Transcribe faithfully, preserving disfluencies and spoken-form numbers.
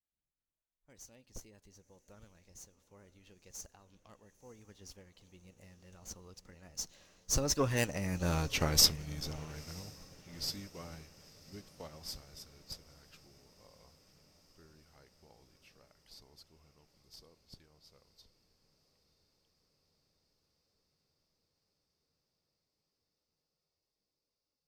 Alright, so now you can see that these are both done, and like I said before, it usually gets the album artwork for you, which is very convenient, and it also looks pretty nice. So let's go ahead and uh, try some of these out right now. You can see by big file size that it's an actual uh, very high quality track. So let's go ahead and open this up and see how it sounds.